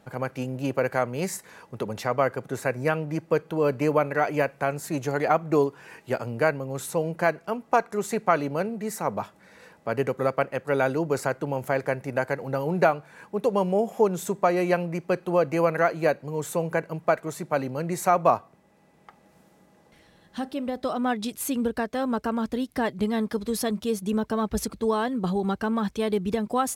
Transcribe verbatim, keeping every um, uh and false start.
Mahkamah Tinggi pada Khamis untuk mencabar keputusan Yang di-Pertua Dewan Rakyat Tan Sri Johari Abdul yang enggan mengusungkan empat kerusi Parlimen di Sabah. Pada dua puluh lapan April lalu, Bersatu memfailkan tindakan undang-undang untuk memohon supaya Yang di-Pertua Dewan Rakyat mengusungkan empat kerusi Parlimen di Sabah. Hakim Dato' Amarjit Singh berkata Mahkamah terikat dengan keputusan kes di Mahkamah Persekutuan bahawa Mahkamah tiada bidang kuasa